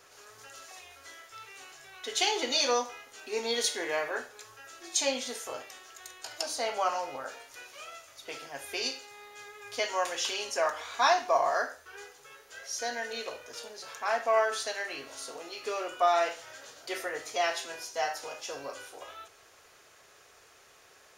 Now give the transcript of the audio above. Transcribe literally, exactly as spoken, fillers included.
To change a needle, you need a screwdriver. You change the foot. The same one will work. Speaking of feet, Kenmore machines are high bar center needle. This one is a high bar center needle. So when you go to buy different attachments, that's what you'll look for.